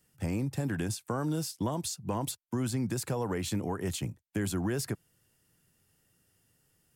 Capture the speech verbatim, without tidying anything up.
pain, tenderness, firmness, lumps, bumps, bruising, discoloration, or itching. There's a risk of